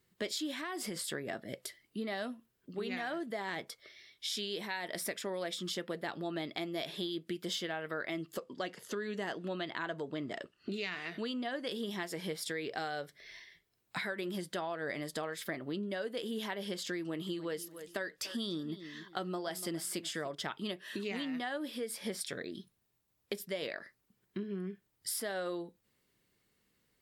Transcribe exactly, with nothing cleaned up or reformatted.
But she has history of it, you know? We yeah. know that she had a sexual relationship with that woman and that he beat the shit out of her and th- like threw that woman out of a window. Yeah. We know that he has a history of hurting his daughter and his daughter's friend. We know that he had a history when he was, he was thirteen, thirteen of molesting a six-year-old child. You know, yeah. we know his history. It's there. Mm-hmm. So